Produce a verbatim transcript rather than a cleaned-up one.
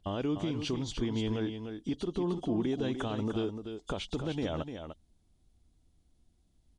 ആരോഗ്യ ഇൻഷുറൻസ് പ്രീമിയങ്ങൾ ഇത്രത്തോളം കൂടിയതായി കാണുന്നത് കഷ്ടം തന്നെയാണ്.